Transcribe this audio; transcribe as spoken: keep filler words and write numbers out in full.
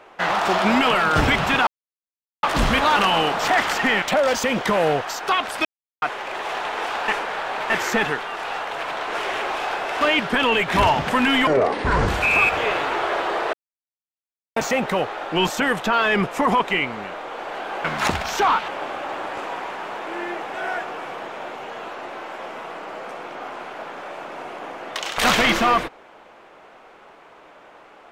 Miller picked it up. Milano checks him. Tarasenko stops the shot at center. Played penalty call for New York. Tarasenko will serve time for hooking. Shot. The face-off.